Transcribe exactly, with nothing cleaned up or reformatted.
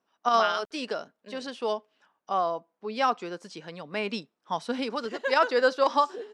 呃，第一个就是说，嗯、呃，不要觉得自己很有魅力，好、哦，所以或者是不要觉得说